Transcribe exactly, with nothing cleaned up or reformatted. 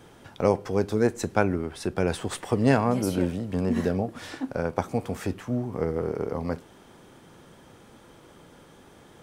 Alors, pour être honnête, ce n'est pas, pas la source première hein, de, de vie, bien évidemment. euh, par contre, on fait tout euh, en matière